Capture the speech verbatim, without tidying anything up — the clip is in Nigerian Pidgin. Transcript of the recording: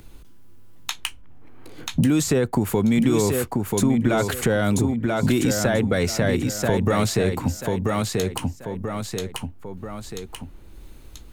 Blue circle for middle Blue of for two middle black of triangle. Two black they is side by side for brown circle. For brown circle. For brown circle. For brown circle.